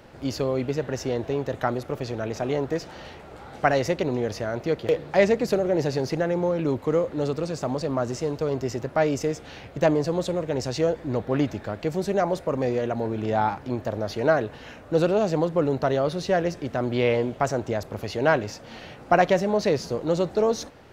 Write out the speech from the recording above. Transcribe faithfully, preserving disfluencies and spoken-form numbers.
y soy vicepresidente de Intercambios Profesionales Salientes para E S E C en Universidad de Antioquia. E S E C es una organización sin ánimo de lucro, nosotros estamos en más de ciento veintisiete países y también somos una organización no política, que funcionamos por medio de la movilidad internacional. Nosotros hacemos voluntariados sociales y también pasantías profesionales. ¿Para qué hacemos esto? Nosotros